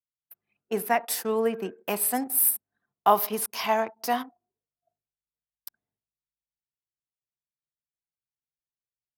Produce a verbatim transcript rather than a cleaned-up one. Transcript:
Is that truly the essence of his character?